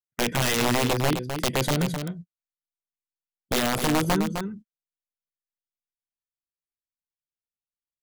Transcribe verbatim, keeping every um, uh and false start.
¿Sí te suena? ¿Suena? ¿Y abajo los dan?